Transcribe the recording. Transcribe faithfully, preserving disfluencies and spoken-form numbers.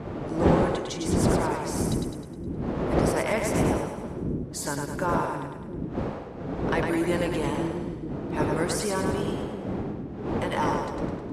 Lord Jesus Christ. And as I exhale, Son of God. I breathe in again, have mercy on me, and out.